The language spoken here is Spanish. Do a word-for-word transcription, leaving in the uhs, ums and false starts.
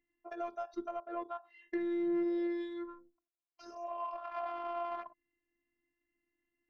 pelota, chuta la pelota y...